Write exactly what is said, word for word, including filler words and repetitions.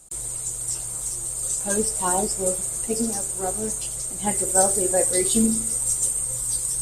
Proposed ties were picking up rubber and had developed a vibration.